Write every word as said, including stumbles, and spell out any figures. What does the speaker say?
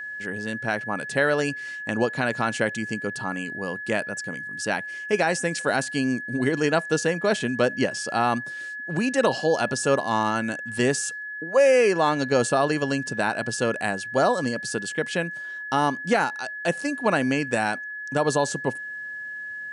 his impact monetarily, and what kind of contract do you think Ohtani will get? That's coming from Zach. Hey guys, thanks for asking, weirdly enough, the same question, but yes, um, we did a whole episode on this way long ago, so I'll leave a link to that episode as well in the episode description. Um, yeah, I, I think when I made that, that was also before